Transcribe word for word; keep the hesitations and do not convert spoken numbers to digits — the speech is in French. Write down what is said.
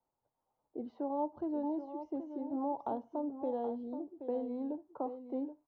Il sera emprisonné successivement à Sainte-Pélagie, Belle-Île, Corté.